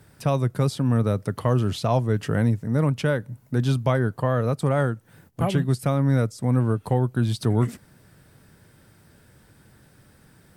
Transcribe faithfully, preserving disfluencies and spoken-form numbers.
tell the customer that the cars are salvage or anything. They don't check. They just buy your car. That's what I heard. My chick was telling me that's one of her coworkers used to work for.